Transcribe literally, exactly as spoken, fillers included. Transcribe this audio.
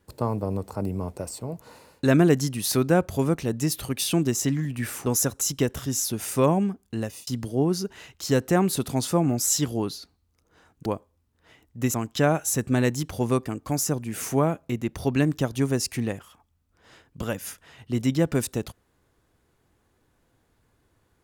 dans notre alimentation. La maladie du soda provoque la destruction des cellules du foie. Dans cette cicatrice se forme la fibrose qui à terme se transforme en cirrhose. Dans certains cas, cette maladie provoque un cancer du foie et des problèmes cardiovasculaires. Bref, les dégâts peuvent être